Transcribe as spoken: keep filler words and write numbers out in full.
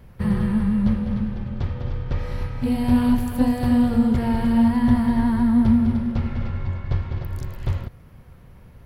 Yeah, I fell down.